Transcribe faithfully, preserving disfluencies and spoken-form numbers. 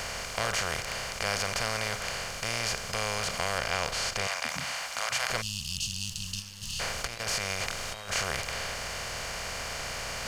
archery. Guys, I'm telling you, these bows are outstanding. Go check them out. P S E Archery.